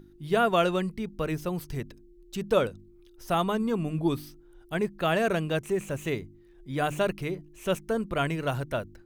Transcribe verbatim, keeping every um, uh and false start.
या वाळवंटी परिसंस्थेत चितळ, सामान्य मुंगूस आणि काळ्या रंगाचे ससे यासारखे सस्तन प्राणी राहतात.